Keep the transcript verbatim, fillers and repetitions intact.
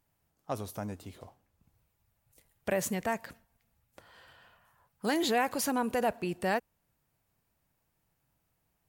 a zostane ticho. Presne tak. Lenže ako sa mám teda pýtať,